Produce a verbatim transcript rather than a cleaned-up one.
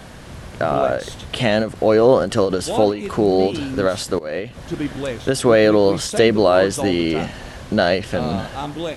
uh, can of oil until it is fully cooled the rest of the way. This way it'll stabilize the knife and